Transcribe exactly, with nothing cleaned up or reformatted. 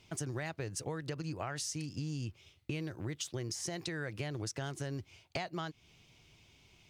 Wisconsin Rapids, or W R C E in Richland Center. Again, Wisconsin at Montana.